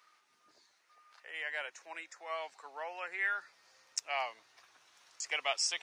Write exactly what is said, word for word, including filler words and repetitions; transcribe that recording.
Hey, I got a twenty twelve Corolla here. Um, it's got about six